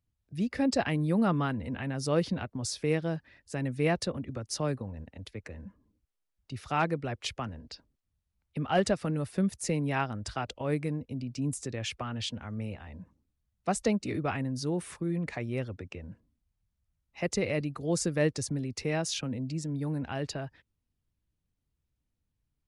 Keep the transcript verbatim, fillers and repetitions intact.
Wie könnte ein junger Mann in einer solchen Atmosphäre seine Werte und Überzeugungen entwickeln? Die Frage bleibt spannend. Im Alter von nur fünfzehn Jahren trat Eugen in die Dienste der spanischen Armee ein. Was denkt ihr über einen so frühen Karrierebeginn? Hätte er die große Welt des Militärs schon in diesem jungen Alter